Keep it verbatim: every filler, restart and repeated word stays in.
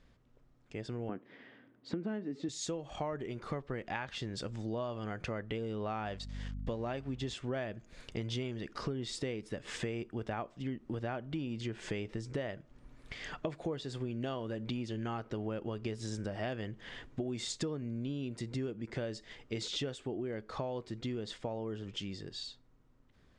Okay, that's number one. Sometimes it's just so hard to incorporate actions of love into our daily lives, but like we just read in James, it clearly states that faith without your without deeds, your faith is dead. Of course, as we know that deeds are not the what gets us into heaven, but we still need to do it because it's just what we are called to do as followers of Jesus.